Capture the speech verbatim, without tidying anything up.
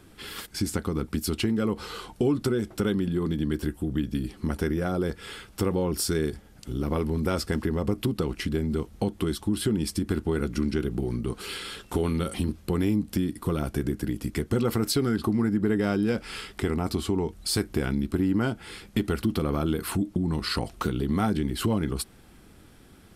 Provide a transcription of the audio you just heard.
Si staccò dal Pizzo Cengalo, oltre tre milioni di metri cubi di materiale, travolse la Val Bondasca in prima battuta, uccidendo otto escursionisti per poi raggiungere Bondo con imponenti colate detritiche. Per la frazione del comune di Bregaglia, che era nato solo sette anni prima, e per tutta la valle fu uno shock. Le immagini, i suoni, lo